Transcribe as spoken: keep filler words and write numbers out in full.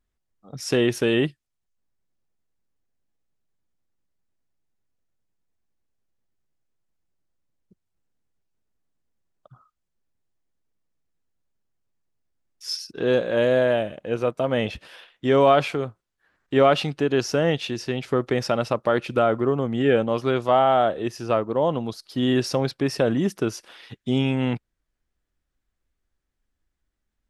Sei, sei. S- É, é, exatamente. E eu acho. E eu acho interessante, se a gente for pensar nessa parte da agronomia, nós levar esses agrônomos que são especialistas em